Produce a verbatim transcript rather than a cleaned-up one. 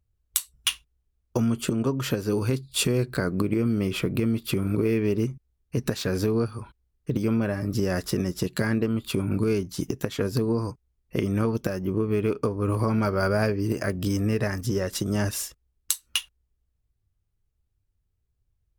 Omucungwa ogushazireho ekicweka guri omu maisho g'emicungwa ebiri etashazirweho eri omu rangi ya kinekye kandi emicungwa egi etashazirweho eine obutaagi bubiri oburiho amababi abiri agiine erangi ya kinyaatsi.